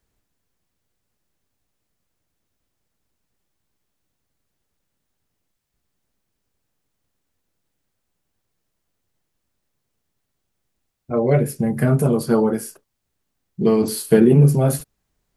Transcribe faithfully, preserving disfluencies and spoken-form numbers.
Jaguares, me encantan los jaguares. Los felinos más